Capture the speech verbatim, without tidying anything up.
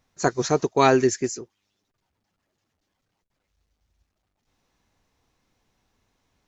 Gauzak gozatuko ahal dizkizu.